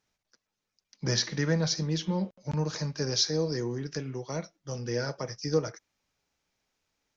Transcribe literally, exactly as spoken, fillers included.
Describen asimismo un urgente deseo de huir del lugar donde ha aparecido la criatura.